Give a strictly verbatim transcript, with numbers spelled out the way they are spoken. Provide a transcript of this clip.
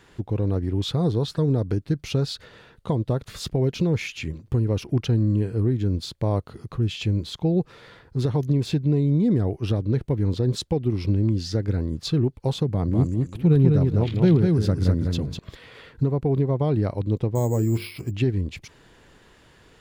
koronawirusa został nabyty przez kontakt w społeczności, ponieważ uczeń Regent's Park Christian School w zachodnim Sydney nie miał żadnych powiązań z podróżnymi z zagranicy lub osobami, które, które niedawno, niedawno były, były za granicą. Nowa Południowa Walia odnotowała już dziewięć